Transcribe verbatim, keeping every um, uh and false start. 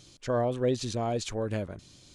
Charles raised his eyes toward heaven.